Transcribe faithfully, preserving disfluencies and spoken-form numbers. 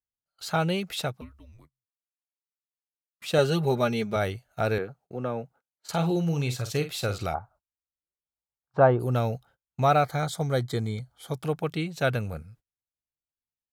सानै फिसाफोर दंमोन। फिसाजो भबानी बाई आरो उनाव शाहू मुंनि सासे फिसाज्ला, जाय उनाव माराठा साम्रायजोनि छत्रपति जादोंमोन।